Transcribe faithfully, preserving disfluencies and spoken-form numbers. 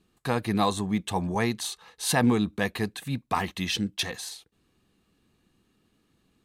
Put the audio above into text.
genauso wie Tom Waits, Samuel Beckett wie baltischen Jazz.